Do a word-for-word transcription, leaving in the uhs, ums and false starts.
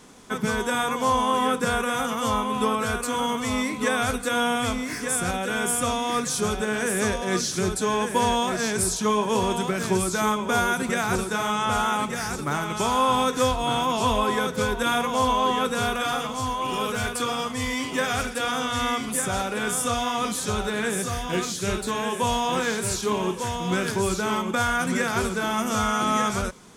پدر مادرم دور تو میگردم، سر سال شده عشق تو باعث شد به خودم برگردم. من با دعای پدر مادرم دور تو میگردم، سر سال شده عشق تو باعث شد به خودم برگردم.